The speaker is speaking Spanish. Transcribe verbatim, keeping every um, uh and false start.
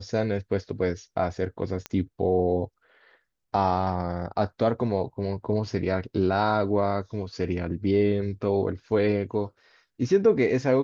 se han expuesto pues a hacer cosas tipo a actuar como, como, cómo sería el agua, cómo sería el viento o el fuego. Y siento que es algo